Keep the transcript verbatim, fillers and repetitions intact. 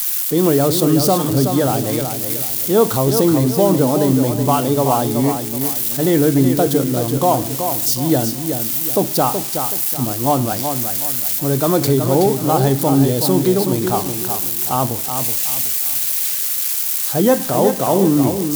俾我哋有信心去依賴你，亦都求聖靈幫助我哋明白你嘅話語，喺你裏邊得着亮光、指引、督責同埋安慰。我哋咁嘅祈禱，乃係奉耶穌基督名求，阿門。喺一九九五年。